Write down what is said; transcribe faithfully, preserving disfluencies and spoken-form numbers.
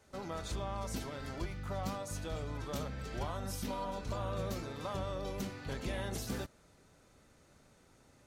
So much lost when we crossed over, one small boat alone against the